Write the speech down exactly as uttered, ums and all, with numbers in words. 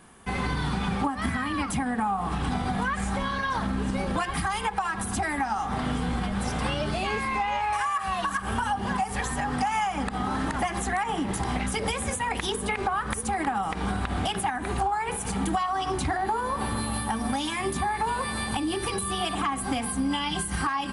What kind of turtle? Box turtle! What kind of box turtle? Easter! Oh, you guys are so good! That's right. So this is our eastern box turtle. It's our forest-dwelling turtle, a land turtle, and you can see it has this nice high